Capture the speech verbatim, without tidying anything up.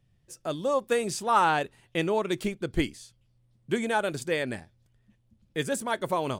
a little thing slide in order to keep the peace. Do you not understand that? Is this microphone on?